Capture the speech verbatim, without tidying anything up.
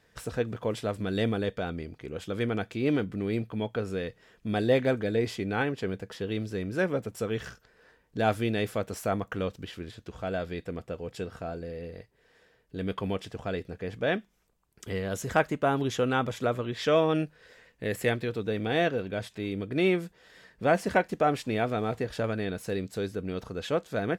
לשחק בכל שלב מלא מלא פעמים. כאילו, השלבים ענקיים הם בנויים כמו כזה מלא גלגלי שיניים שמתקשרים זה עם זה, ואתה צריך להבין איפה אתה שם מקלות בשביל שתוכל להביא את המטרות שלך למקומות שתוכל להתנקש בהם. אז שיחקתי פעם ראשונה בשלב הראשון, סיימתי אותו די מהר, הרגשתי מגניב, ואז שיחקתי פעם שנייה ואמרתי עכשיו אני אנסה למצוא הזדמנויות חדשות, והאמת